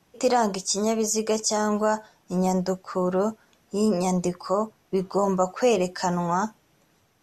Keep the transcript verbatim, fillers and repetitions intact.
Ikarita iranga ikinyabiziga cyangwa inyandukuro y'inyandiko bigomba kwerekanwa